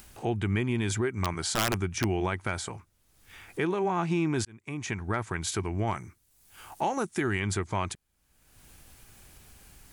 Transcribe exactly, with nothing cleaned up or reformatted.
Old Dominion is written on the side of the jewel-like vessel. Elohim is an ancient reference to the One. All Ethereans are thought